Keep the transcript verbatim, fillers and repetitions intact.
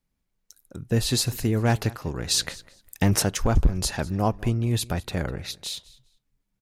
This is a theoretical risk, and such weapons have not been used by terrorists.